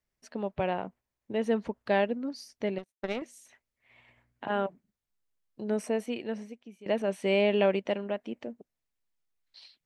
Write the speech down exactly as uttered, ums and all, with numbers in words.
Es como para desenfocarnos del estrés. Ah, no sé si, no sé si quisieras hacerla ahorita en un ratito.